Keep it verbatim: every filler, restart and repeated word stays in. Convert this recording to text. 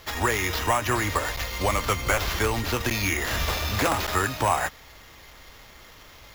Raves Roger Ebert, one of the best films of the year, Gosford Park.